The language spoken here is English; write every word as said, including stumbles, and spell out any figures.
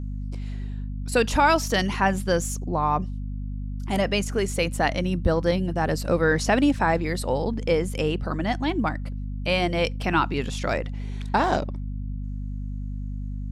So Charleston has this law, and it basically states that any building that is over seventy-five years old is a permanent landmark, and it cannot be destroyed. Oh.